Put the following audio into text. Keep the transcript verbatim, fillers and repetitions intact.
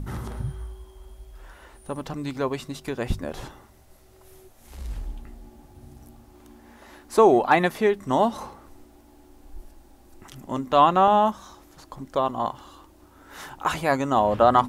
Damit haben die, glaube ich, nicht gerechnet. So, eine fehlt noch. Und danach... Was kommt danach? Ach ja, genau. Danach